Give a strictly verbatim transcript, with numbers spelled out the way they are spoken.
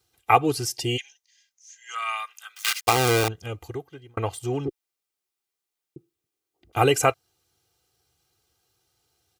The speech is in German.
Abosystem für ähm, sehr spannende äh, Produkte, die man noch so... Alex hat